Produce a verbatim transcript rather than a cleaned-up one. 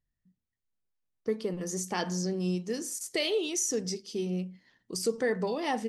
Porque nos Estados Unidos tem isso de que o Super Bowl é a